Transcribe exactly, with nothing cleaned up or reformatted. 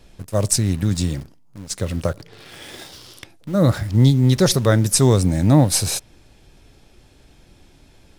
творцы, люди, скажем так, ну, не, не то чтобы амбициозные, но